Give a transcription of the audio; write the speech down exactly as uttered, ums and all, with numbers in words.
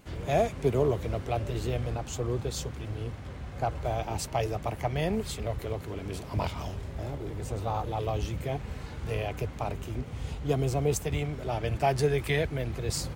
eh? Però el que no plantegem en absolut és suprimir cap eh, espai d'aparcament, sinó que el que volem és amagar-ho. Eh? Aquesta és la, la lògica d'aquest pàrquing. I a més a més tenim l'avantatge de que mentre